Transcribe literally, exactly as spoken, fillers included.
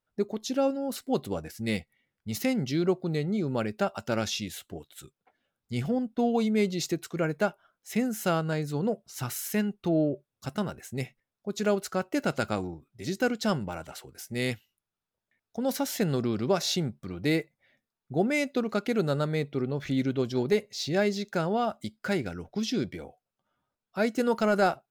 で、こちらのスポーツはですね、にせんじゅうろくねんに生まれた新しいスポーツ。日本刀をイメージして作られたセンサー内蔵の殺戦刀、刀ですね。こちらを使って戦うデジタルチャンバラだそうですね。この殺戦のルールはシンプルで、ごメートルかけるななメートルのフィールド上で試合時間はいっかいがろくじゅうびょう。相手の体、